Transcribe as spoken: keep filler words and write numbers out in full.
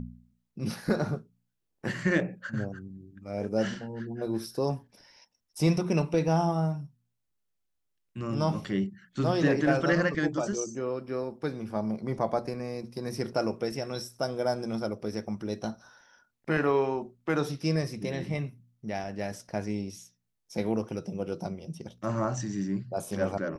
No, la verdad no, no me gustó. Siento que no pegaba. No, No, ok. ¿Tú no, y la, te- y la tienes verdad pareja me en aquel preocupa. Yo, entonces? yo, yo, pues mi fami- mi papá tiene, tiene cierta alopecia, no es tan grande, no es alopecia completa, pero, pero sí tiene, sí tiene el Ok. gen. Ya, ya es casi s- seguro que lo tengo yo también, ¿cierto? Ajá, sí, sí, sí. Claro, Lastimosamente. claro.